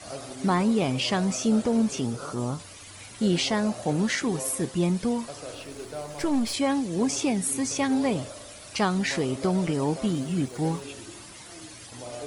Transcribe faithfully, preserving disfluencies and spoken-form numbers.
满眼伤心东景河，一山红树四边多。众轩无限思乡泪，漳水东流碧玉波。